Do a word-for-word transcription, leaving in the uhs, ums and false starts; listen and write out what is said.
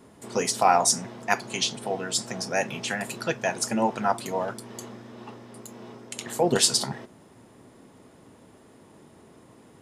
placed files and application folders and things of that nature. And if you click that, it's going to open up your, your folder system.